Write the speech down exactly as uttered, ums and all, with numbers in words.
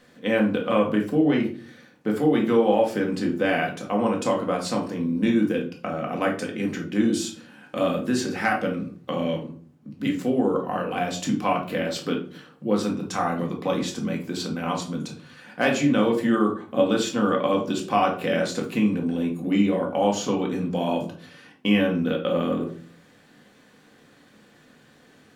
And uh, before we before we go off into that, I want to talk about something new that uh, I'd like to introduce. Uh, this had happened uh, before our last two podcasts, but wasn't the time or the place to make this announcement. As you know, if you're a listener of this podcast of Kingdom Link, we are also involved in uh,